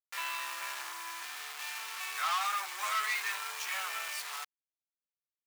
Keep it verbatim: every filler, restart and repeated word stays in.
Got a worried and jealous